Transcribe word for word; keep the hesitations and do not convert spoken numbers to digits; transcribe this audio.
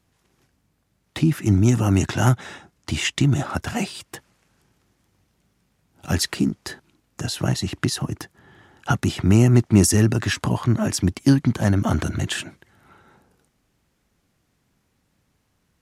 Tief in mir war mir klar, die Stimme hat recht. Als Kind, das weiß ich bis heute, habe ich mehr mit mir selber gesprochen als mit irgendeinem anderen Menschen.